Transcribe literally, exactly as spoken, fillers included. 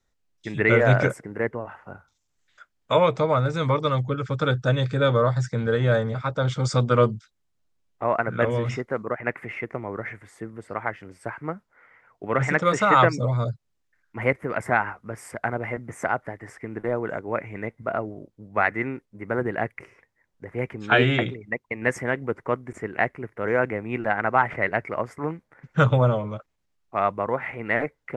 انت اسكندريه فاكر؟ اسكندريه تحفه. اه طبعا لازم برضه، انا كل فترة تانية كده بروح اسكندرية يعني، حتى مش صد رد. اه انا اللي هو بنزل شتاء، بروح هناك في الشتاء، ما بروحش في الصيف بصراحه عشان الزحمه. وبروح بس هناك في بتبقى ساقعة الشتاء. بصراحة. ما هي بتبقى ساقعة، بس أنا بحب الساقعة بتاعت اسكندرية والأجواء هناك بقى. و- وبعدين دي بلد الأكل. ده فيها كمية حقيقي. أكل هناك، الناس هناك بتقدس الأكل بطريقة جميلة. أنا بعشق الأكل أصلا. وانا والله. فبروح هناك